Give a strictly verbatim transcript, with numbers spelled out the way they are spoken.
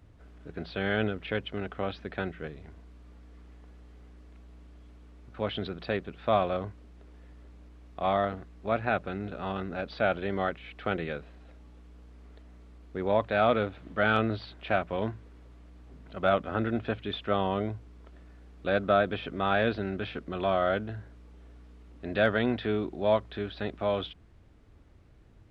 the concern of churchmen across the country. The portions of the tape that follow are what happened on that Saturday, March twentieth. We walked out of Brown's Chapel, about one hundred fifty strong, led by Bishop Myers and Bishop Millard, endeavoring to walk to Saint Paul's.